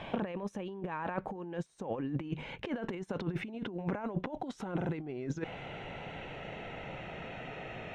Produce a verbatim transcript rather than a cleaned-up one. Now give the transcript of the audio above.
Remo sei in gara con Soldi, che da te è stato definito un brano poco sanremese.